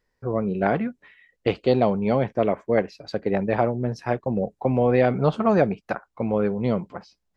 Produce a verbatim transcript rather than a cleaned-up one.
Juan Hilario, es que en la unión está la fuerza. O sea, querían dejar un mensaje como, como de, am- no solo de amistad, como de unión, pues.